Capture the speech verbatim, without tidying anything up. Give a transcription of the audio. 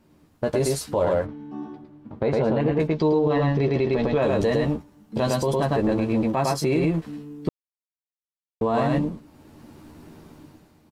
that is four. Okay, so negative two, one, three, three point one two. Then, transpose natin, nagiging positive one,